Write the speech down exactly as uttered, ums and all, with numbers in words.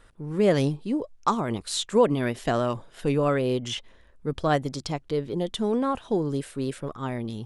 "Really, you are an extraordinary fellow, for your age," replied the detective in a tone not wholly free from irony.